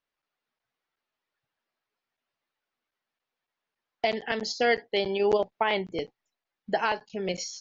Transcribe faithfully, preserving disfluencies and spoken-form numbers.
Then I'm certain you will find it, the alchemist.